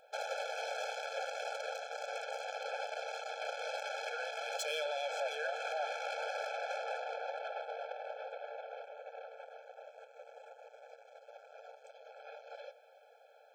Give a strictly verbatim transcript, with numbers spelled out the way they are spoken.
Tail off right here.